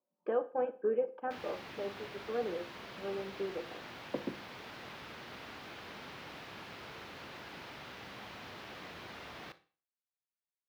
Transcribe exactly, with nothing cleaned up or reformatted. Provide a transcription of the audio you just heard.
Still Point Buddhist Temple traces its lineage to Zen Buddhism.